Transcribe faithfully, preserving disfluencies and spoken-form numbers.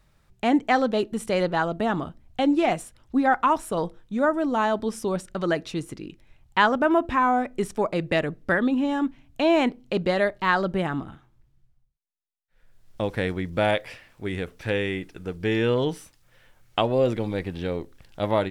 and elevate the state of Alabama. And yes, we are also your reliable source of electricity. Alabama Power is for a better Birmingham and a better Alabama. Okay, we back. We have paid the bills. I was going to make a joke. I've already